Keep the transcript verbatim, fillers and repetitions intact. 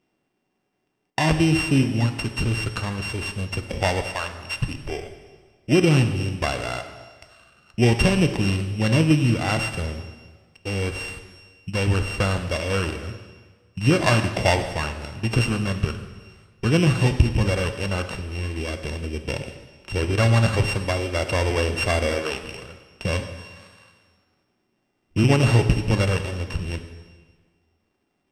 Obviously want to twist the conversation into qualifying these people. What do I mean by that? Well, technically, whenever you ask them if they were from the area, you're already qualifying them. Because remember, we're going to help people that are in our community at the end of the day. Okay, we don't want to help somebody that's all the way inside of Arabia. Okay? We want to help people that are in the community.